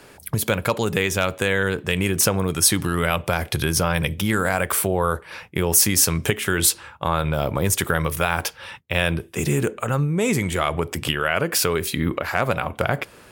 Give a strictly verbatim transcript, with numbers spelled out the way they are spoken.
We spent a couple of days out there. They needed someone with a Subaru Outback to design a gear attic for. You'll see some pictures on uh, my Instagram of that. And they did an amazing job with the gear attic. So if you have an Outback,